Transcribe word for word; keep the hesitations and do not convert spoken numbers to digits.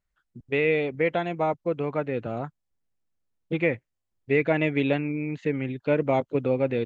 बे बेटा ने बाप को धोखा देता। ठीक है। बेटा ने विलन से मिलकर बाप को धोखा दे